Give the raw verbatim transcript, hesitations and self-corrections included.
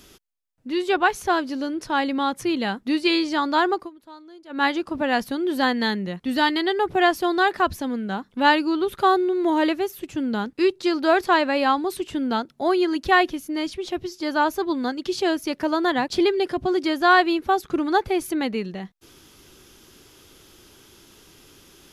Düzce Başsavcılığı'nın talimatıyla Düzce İl Jandarma Komutanlığı'nca mercek operasyonu düzenlendi. Düzenlenen operasyonlar kapsamında vergi ulus kanunun muhalefet suçundan üç yıl dört ay ve yağma suçundan on yıl iki ay kesinleşmiş hapis cezası bulunan iki şahıs yakalanarak Çilimli Kapalı Cezaevi İnfaz Kurumu'na teslim edildi.